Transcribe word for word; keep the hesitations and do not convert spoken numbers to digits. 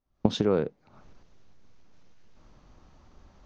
面白い。